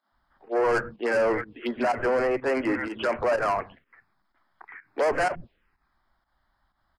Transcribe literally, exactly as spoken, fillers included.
or, you know, he's not doing anything, you, you jump right on. Well, that